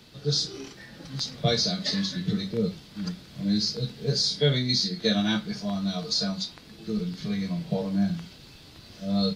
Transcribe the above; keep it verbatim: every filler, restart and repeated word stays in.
This bass amp seems to be pretty good. Mm. I mean, it's, it, it's very easy to get an amplifier now that sounds good and clean on bottom end. Uh,